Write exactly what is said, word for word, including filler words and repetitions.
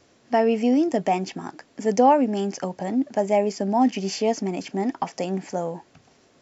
by reviewing the benchmark the door remains open but there is a more judicious management of the inflow